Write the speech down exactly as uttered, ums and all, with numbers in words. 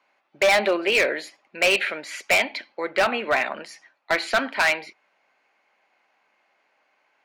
Bandoliers made from spent or dummy rounds are sometimes